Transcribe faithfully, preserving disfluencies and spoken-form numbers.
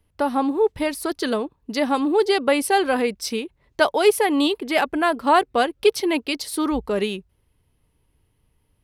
तँ हमहूँ फेर सोचलहुँ जे हमहूँ जे बैसल रहैत छी तँ ओहिसँ नीक जे अपना घर पर किछु नहि किछु शुरू करी।